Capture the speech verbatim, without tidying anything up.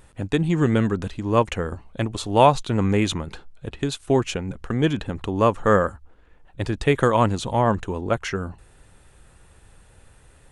And then he remembered that he loved her, and was lost in amazement at his fortune that permitted him to love her, and to take her on his arm to a lecture.